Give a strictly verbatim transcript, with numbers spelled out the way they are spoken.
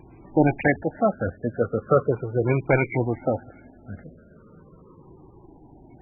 penetrate the surface because the surface is an impenetrable surface. Okay.